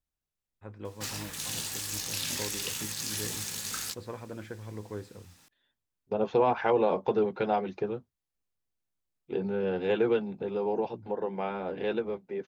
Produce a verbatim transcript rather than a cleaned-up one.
حد لو مثلا واحد مثلا فاضي يبقى فيه يلاقي. فصراحة ده أنا شايفه حل كويس أوي. ده انا بصراحه هحاول قدر الامكان اعمل كده، لان غالبا اللي بروح اتمرن معاه غالبا